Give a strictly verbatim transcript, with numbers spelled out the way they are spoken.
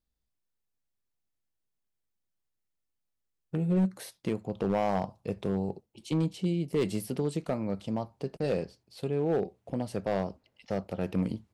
フルフレックスっていうことは、えっと、いちにちで実働時間が決まってて、それをこなせば、いつ働いてもいいっ